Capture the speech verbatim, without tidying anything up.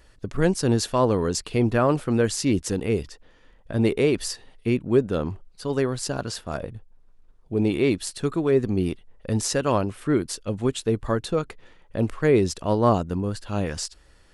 The prince and his followers came down from their seats and ate, and the apes ate with them till they were satisfied. When the apes took away the meat and set on fruits of which they partook, and praised Allah the Most Highest.